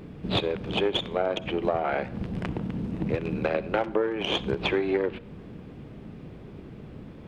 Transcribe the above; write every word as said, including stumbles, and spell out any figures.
said position last July. In uh, numbers, the three-year